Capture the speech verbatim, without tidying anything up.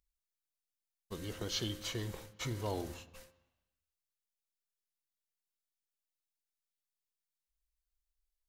but you can see two two valves.